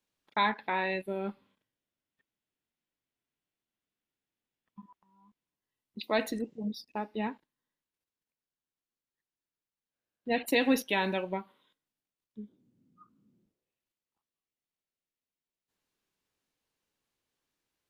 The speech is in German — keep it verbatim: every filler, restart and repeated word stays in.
Fragreise. Ich wollte dich nämlich gerade, ja? Ja, erzähl ruhig gern darüber.